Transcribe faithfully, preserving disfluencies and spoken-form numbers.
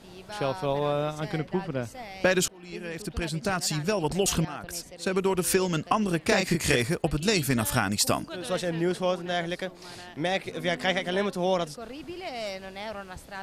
zelf wel uh, aan kunnen proeven. Bij de scholieren heeft de presentatie wel wat losgemaakt. Ze hebben door de film een andere kijk gekregen op het leven in Afghanistan. Zoals je in het nieuws hoort en dergelijke, merk, ja, krijg ik alleen maar te horen dat